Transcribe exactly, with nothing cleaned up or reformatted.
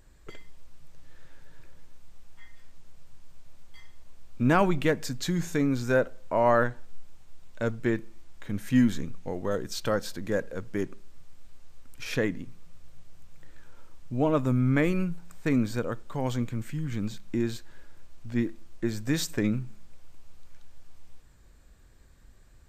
Now we get to two things that are a bit confusing, or where it starts to get a bit shady. One of the main things that are causing confusions is the is this thing